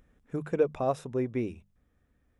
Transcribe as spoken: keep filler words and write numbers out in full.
Who could it possibly be?